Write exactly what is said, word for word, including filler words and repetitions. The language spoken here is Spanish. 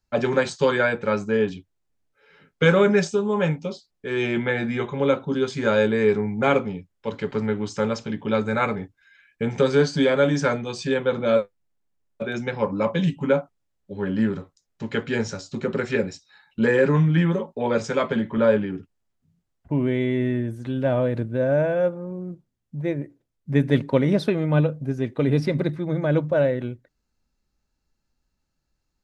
haya una historia detrás de ello. Pero en estos momentos eh, me dio como la curiosidad de leer un Narnia, porque pues me gustan las películas de Narnia. Entonces estoy analizando si en verdad es mejor la película o el libro. ¿Tú qué piensas? ¿Tú qué prefieres? ¿Leer un libro o verse la película del libro? Pues la verdad, de- desde el colegio soy muy malo, desde el colegio siempre fui muy malo para el,